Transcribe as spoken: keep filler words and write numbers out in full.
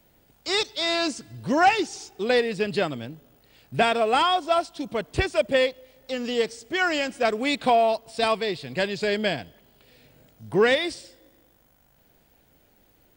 It is grace, ladies and gentlemen, that allows us to participate in the experience that we call salvation. Can you say amen? Grace